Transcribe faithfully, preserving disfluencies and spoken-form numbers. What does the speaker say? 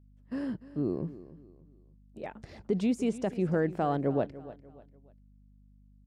Ooh. Yeah. The juiciest stuff you heard fell under what